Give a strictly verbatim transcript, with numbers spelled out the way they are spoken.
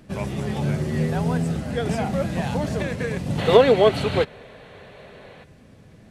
That was yeah. Supra? Yeah. Of course it was. There's only one Supra.